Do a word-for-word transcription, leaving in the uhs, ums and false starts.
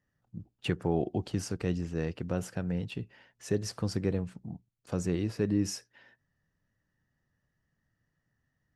Tipo, o que isso quer dizer é que basicamente, se eles conseguirem f- fazer isso, eles